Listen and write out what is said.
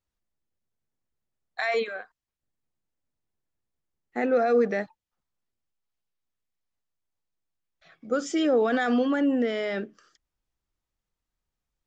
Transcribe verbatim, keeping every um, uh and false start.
ايوه، حلو قوي ده. بصي هو انا عموما